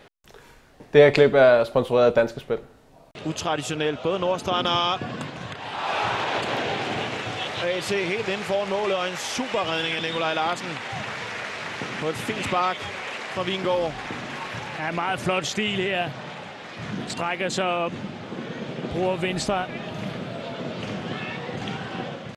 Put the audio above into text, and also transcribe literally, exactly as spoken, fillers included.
Det her klip er sponsoreret af Danske Spil. Utraditionelt, både Nordstrand og A T helt inden foran målet, og en super redning af Nikolaj Larsen på et fint spark fra Vingård. Ja, meget flot stil her. Strækker sig op, bruger venstre